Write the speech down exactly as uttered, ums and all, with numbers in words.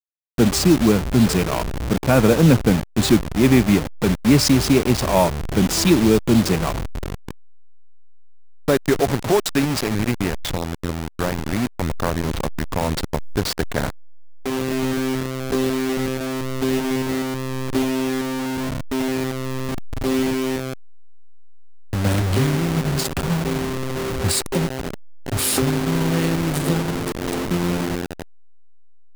punt co punt za. Vir verdere inligting besoek w w w punt b c c s a punt co punt za. Tyd vir oggendgodsdiens en hierdie week saam met jou Brian Reed van die Cardinal Afrikaanse Baptiste Kerk.